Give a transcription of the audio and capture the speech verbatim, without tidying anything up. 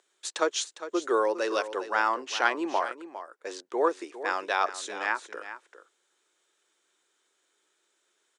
touched the girl, they left a round, shiny mark, as Dorothy found out soon after.